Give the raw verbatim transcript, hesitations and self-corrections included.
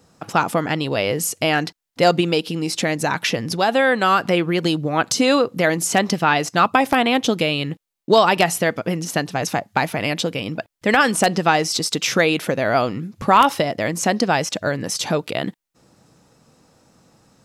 platform anyways, and they'll be making these transactions. Whether or not they really want to, they're incentivized not by financial gain. Well, I guess they're incentivized fi- by financial gain, but they're not incentivized just to trade for their own profit. They're incentivized to earn this token.